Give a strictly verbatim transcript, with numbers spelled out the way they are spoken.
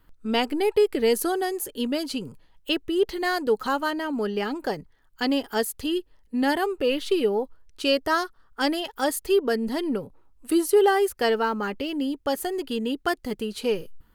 Magnetic resonance imaging એ પીઠના દુખાવાના મૂલ્યાંકન અને અસ્થિ, નરમ પેશીઓ, ચેતા અને અસ્થિબંધનનું વિઝ્યુઅલાઈઝ કરવા માટેની પસંદગીની પદ્ધતિ છે.